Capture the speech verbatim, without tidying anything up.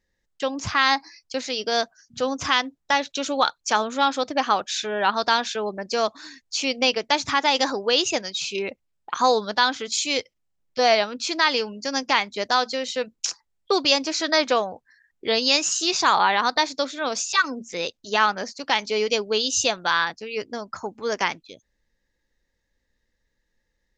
中餐，就是一个中餐，但是就是网小红书上说特别好吃，然后当时我们就去那个，但是它在一个很危险的区，然后我们当时去，对，然后去那里我们就能感觉到就是路边就是那种人烟稀少啊，然后但是都是那种巷子一样的，就感觉有点危险吧，就是有那种恐怖的感觉。